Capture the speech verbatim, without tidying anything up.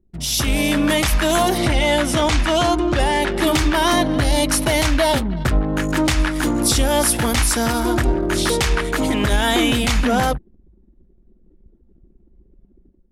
She makes the hands on the back of my neck stand up. Just one touch and I erupt.